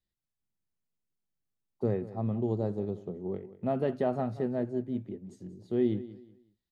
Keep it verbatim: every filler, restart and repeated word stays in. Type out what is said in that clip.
对，他们落在这个水位，那再加上现在日币贬值，所以